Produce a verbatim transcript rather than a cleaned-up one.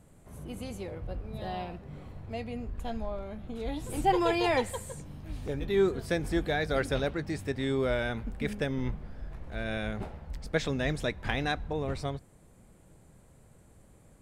it's easier, but yeah. um, maybe in ten more years. In ten more years. Yeah, did you, since you guys are celebrities, did you um, give them uh, special names like Pineapple or something?